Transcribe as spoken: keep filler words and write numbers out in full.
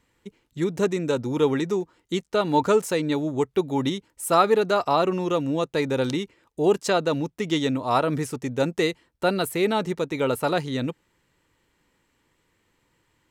ಯುದ್ಧದಿಂದ ದೂರವುಳಿದು, ಇತ್ತ ಮೊಘಲ್ ಸೈನ್ಯವು ಒಟ್ಟುಗೂಡಿ ಸಾವಿರದ ಆರುನೂರ ಮೂವತ್ತೈದರಲ್ಲಿ ಓರ್ಚಾದ ಮುತ್ತಿಗೆಯನ್ನು ಆರಂಭಿಸುತ್ತಿದ್ದಂತೆ ತನ್ನ ಸೇನಾಧಿಪತಿಗಳ ಸಲಹೆಯನ್ನು